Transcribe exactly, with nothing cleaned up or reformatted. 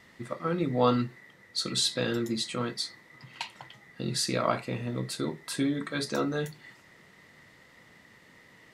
for only one sort of span of these joints. And you see how I K handle two, two goes down there.